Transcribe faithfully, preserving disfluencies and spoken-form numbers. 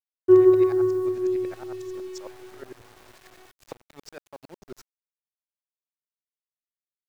de graça, poder de graça, só por... Só porque você é famoso,